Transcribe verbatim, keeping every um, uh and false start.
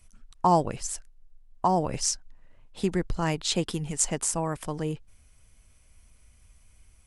"Always, always," he replied, shaking his head sorrowfully.